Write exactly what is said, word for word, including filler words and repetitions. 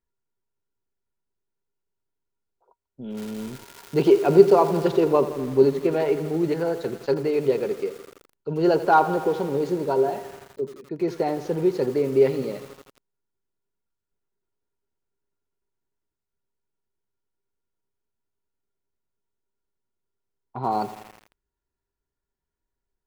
हम्म, देखिए अभी तो आपने जस्ट एक बात बोली थी कि मैं एक मूवी देखा था चक, चक दे इंडिया करके। तो मुझे लगता है आपने क्वेश्चन वहीं से निकाला है, तो क्योंकि इसका आंसर भी चक दे इंडिया ही है। हाँ